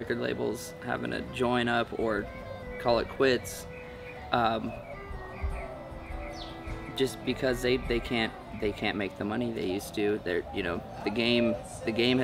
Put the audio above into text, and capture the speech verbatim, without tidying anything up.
record labels having to join up or call it quits um, just because they, they can't they can't make the money they used to. They're, you know, the game the game